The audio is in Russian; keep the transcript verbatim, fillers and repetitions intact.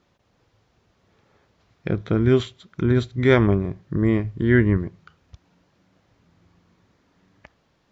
это лист лист германии ми юними